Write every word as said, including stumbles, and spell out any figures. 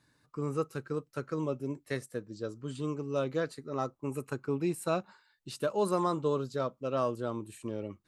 Aklınıza takılıp takılmadığını test edeceğiz. Bu jingle'lar gerçekten aklınıza takıldıysa işte o zaman doğru cevapları alacağımı düşünüyorum.